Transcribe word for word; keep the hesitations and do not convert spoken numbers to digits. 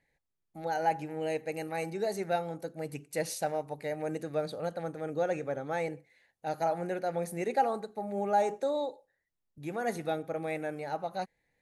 Mu- lagi mulai pengen main juga sih Bang untuk Magic Chess sama Pokemon itu Bang. Soalnya teman-teman gue lagi pada main. Eh, kalau menurut Abang sendiri kalau untuk pemula itu gimana sih Bang permainannya? Apakah